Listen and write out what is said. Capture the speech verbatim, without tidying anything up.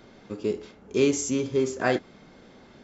Okay, A C H I